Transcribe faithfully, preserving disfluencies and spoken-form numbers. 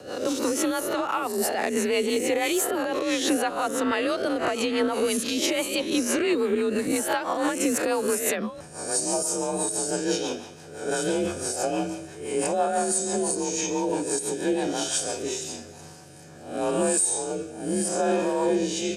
восемнадцатого августа обезвредили террористов, готовивших захват самолета, нападение на воинские части и взрывы в людных местах Алматинской области.